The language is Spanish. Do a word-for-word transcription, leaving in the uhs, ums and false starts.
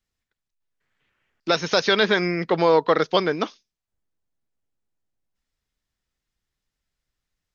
Las estaciones en como corresponden, ¿no?